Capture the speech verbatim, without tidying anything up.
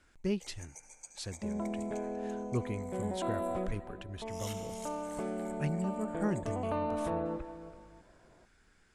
"Bayton," said the undertaker, looking from the scrap of paper to Mister Bumble. "I never heard the name before."